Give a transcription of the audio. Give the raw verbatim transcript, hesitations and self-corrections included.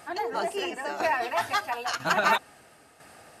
Ana, Rosita. Gracias, Carla.